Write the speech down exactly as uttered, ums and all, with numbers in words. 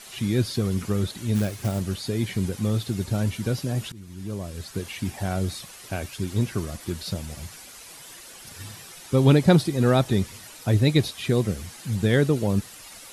she is so engrossed in that conversation that most of the time she doesn't actually realize that she has actually interrupted someone. But when it comes to interrupting, I think it's children. They're the ones